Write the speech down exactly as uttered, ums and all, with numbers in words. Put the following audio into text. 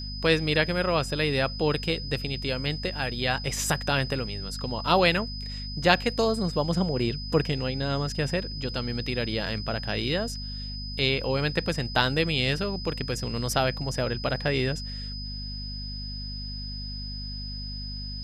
Pues mira que me robaste la idea, porque definitivamente haría exactamente lo mismo. Es como, ah bueno, ya que todos nos vamos a morir porque no hay nada más que hacer, yo también me tiraría en paracaídas. Eh, obviamente pues en tándem y eso, porque pues uno no sabe cómo se abre el paracaídas.